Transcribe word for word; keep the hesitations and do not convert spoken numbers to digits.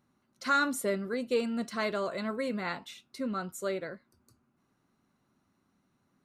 Thompson regained the title in a rematch two months later.